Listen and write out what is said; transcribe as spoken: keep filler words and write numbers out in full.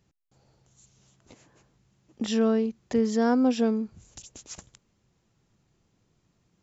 джой ты замужем